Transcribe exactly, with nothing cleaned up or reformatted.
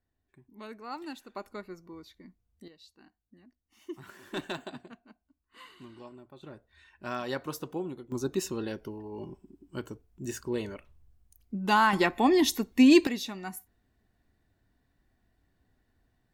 Okay. Вот главное, что под кофе с булочкой, я считаю, нет? Ну, главное пожрать. Я просто помню, как мы записывали эту, этот дисклеймер. Да, я помню, что ты, причем нас